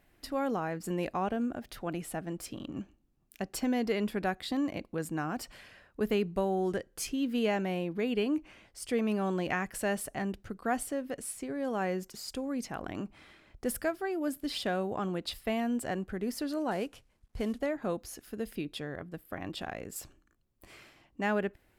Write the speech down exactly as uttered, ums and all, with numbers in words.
to our lives in the autumn of twenty seventeen. A timid introduction, it was not, with a bold T V M A rating, streaming-only access, and progressive serialized storytelling. Discovery was the show on which fans and producers alike pinned their hopes for the future of the franchise. Now it